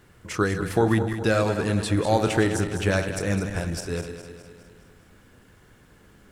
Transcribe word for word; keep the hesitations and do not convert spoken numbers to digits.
trade before we delve into all the trades that the Jackets and the Pens did.